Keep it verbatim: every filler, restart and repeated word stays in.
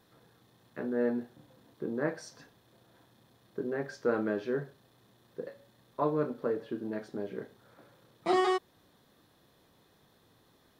And then the next, the next uh, measure, the, I'll go ahead and play it through the next measure.